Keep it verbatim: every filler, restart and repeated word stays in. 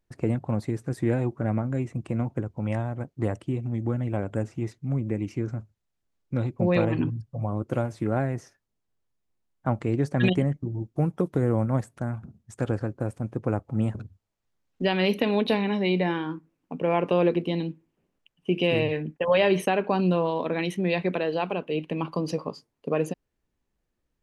que hayan conocido esta ciudad de Bucaramanga dicen que no, que la comida ra- de aquí es muy buena y la verdad sí es muy deliciosa. No se Uy, compara bueno. como a otras ciudades, aunque ellos también tienen su punto, pero no, está, esta resalta bastante por la comida. Ya me diste muchas ganas de ir a, a probar todo lo que tienen. Así Sí, que te voy a avisar cuando organice mi viaje para allá para pedirte más consejos. ¿Te parece?